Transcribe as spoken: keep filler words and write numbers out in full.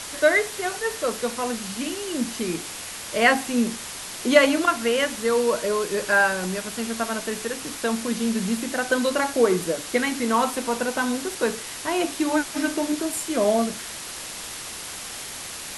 torcer o pescoço, que eu falo, gente, é assim. E aí uma vez eu, eu a minha paciente já estava na terceira sessão fugindo disso e tratando outra coisa, porque na hipnose você pode tratar muitas coisas. Aí é que hoje eu tô muito ansiosa.